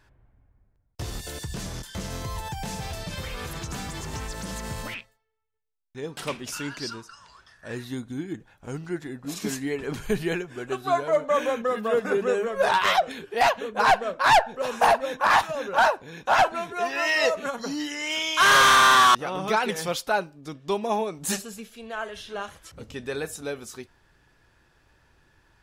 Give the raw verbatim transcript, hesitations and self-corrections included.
Ja, komm, ich singe das. Also gut, hundert entwickeln. Ich habe gar nichts verstanden, du dummer Hund. Das ist die finale Schlacht. Okay, der letzte Level ist richtig.